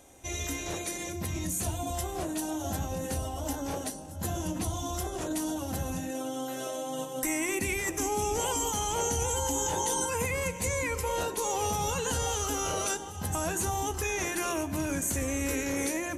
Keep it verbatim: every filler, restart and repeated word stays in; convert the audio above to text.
से